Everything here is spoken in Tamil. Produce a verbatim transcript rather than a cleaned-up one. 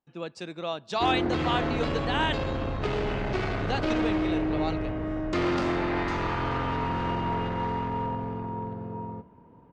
வச்சிருக்கிறோம். Join the party of the dad. இதான் திருவெங்கில இருக்கிற வாழ்க்கை.